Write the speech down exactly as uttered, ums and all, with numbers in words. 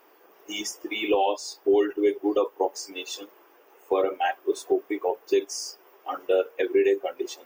These three laws hold to a good approximation for macroscopic objects under everyday conditions.